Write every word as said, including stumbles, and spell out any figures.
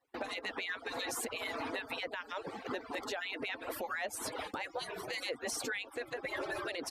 by the bamboos in the Vietnam, the, the giant bamboo forest. I love the, the strength of the bamboo and its